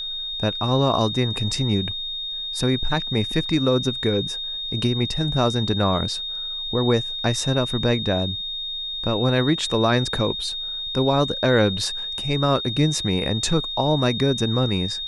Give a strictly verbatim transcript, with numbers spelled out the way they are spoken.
That Ala al-Din continued, "So he packed me fifty loads of goods, and gave me ten thousand dinars, wherewith I set out for Baghdad. But when I reached the lion's copse, the wild Arabs came out against me and took all my goods and monies.